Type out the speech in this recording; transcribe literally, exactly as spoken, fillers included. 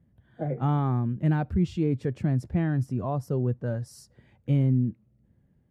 Right. Um, and I appreciate your transparency also with us in